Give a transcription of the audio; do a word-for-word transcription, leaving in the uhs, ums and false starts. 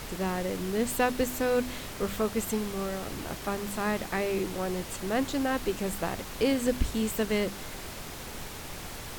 that in this episode we're focusing more on the fun side. I wanted to mention that because that is a piece of it.